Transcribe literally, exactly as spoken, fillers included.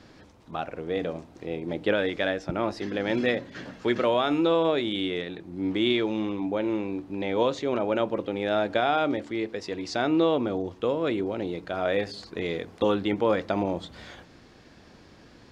barbero, eh, me quiero dedicar a eso, ¿no? Simplemente fui probando y eh, vi un buen negocio, una buena oportunidad acá, me fui especializando, me gustó y bueno, y cada vez, eh, todo el tiempo estamos